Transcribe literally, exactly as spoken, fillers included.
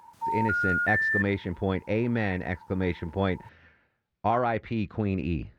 innocent! Exclamation point. Amen! Exclamation point. R I P Queen E.